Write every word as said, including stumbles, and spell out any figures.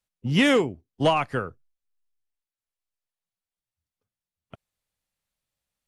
You, Locker.